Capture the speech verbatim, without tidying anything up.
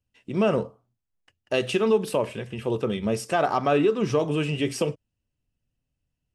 E, mano, é, tirando a Ubisoft, né, que a gente falou também, mas, cara, a maioria dos jogos hoje em dia que são